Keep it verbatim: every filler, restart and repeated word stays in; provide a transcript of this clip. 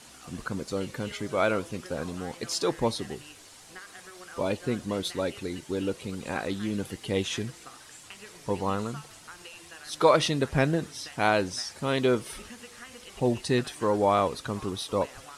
and become its own country, but I don't think that anymore. It's still possible, but I think most likely we're looking at a unification of Ireland. Scottish independence has kind of halted for a while. It's come to a stop.